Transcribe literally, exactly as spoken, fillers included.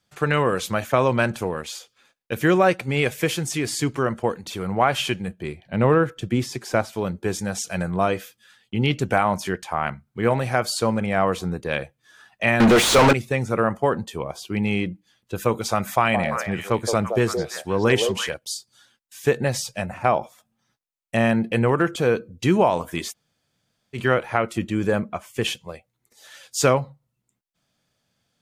entrepreneurs, my fellow mentors, if you're like me, efficiency is super important to you. And why shouldn't it be? In order to be successful in business and in life, you need to balance your time. We only have so many hours in the day. And there's so many things that are important to us. We need to focus on finance. We need to focus on business, relationships, fitness, and health. And in order to do all of these, figure out how to do them efficiently. So